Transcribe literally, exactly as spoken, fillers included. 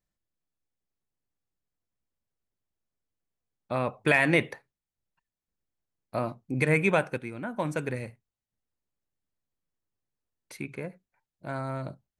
Planet. ग्रह की बात कर रही हो ना, कौन सा ग्रह है? ठीक है।